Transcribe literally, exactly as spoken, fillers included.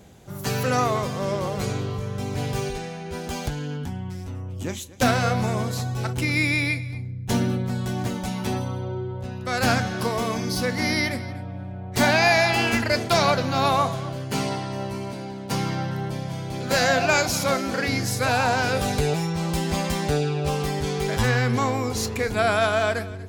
Flor, ya estamos aquí para conseguir el retorno de las sonrisas. Tenemos que dar